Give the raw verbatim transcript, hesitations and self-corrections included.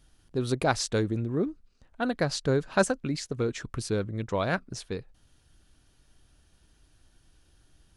There was a gas stove in the room, and a gas stove has at least the virtue of preserving a dry atmosphere.